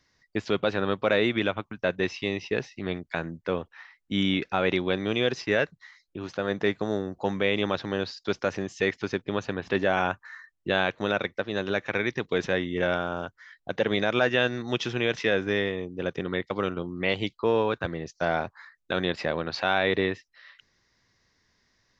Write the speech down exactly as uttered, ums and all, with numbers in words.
Estuve paseándome por ahí, vi la Facultad de Ciencias y me encantó. Y averigüé en mi universidad y justamente hay como un convenio, más o menos tú estás en sexto, séptimo semestre ya, ya como en la recta final de la carrera y te puedes a ir a, a terminarla ya en muchas universidades de, de Latinoamérica, por ejemplo, en México, también está la Universidad de Buenos Aires.